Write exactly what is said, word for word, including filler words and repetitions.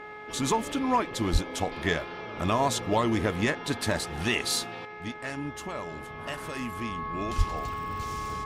Officers often write to us at Top Gear and ask why we have yet to test this, the M twelve F A V Warthog.